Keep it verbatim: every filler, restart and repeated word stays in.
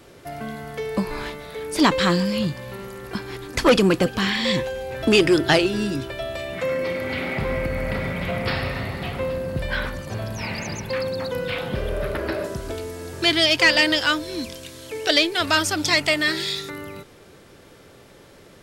โอ้สลับพาเอ้ยทำไมยังไม่เตอป้ามีเรื่องไอ้ไม่เรื่องไอ้การแล้วหนึ่งอ๋อไปเล่นหน่อบ้างสมชายแต่นะ